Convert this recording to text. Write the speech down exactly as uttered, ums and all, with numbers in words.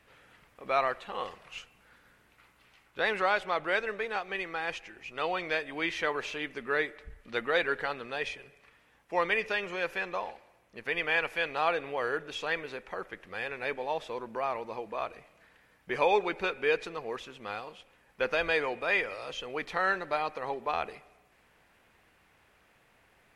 about our tongues. James writes, "My brethren, be not many masters, knowing that we shall receive the great, the greater condemnation. For in many things we offend all. If any man offend not in word, the same is a perfect man, and able also to bridle the whole body. Behold, we put bits in the horses' mouths, that they may obey us, and we turn about their whole body.